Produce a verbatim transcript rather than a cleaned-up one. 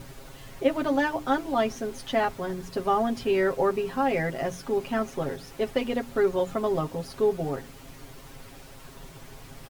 It would allow unlicensed chaplains to volunteer or be hired as school counselors if they get approval from a local school board.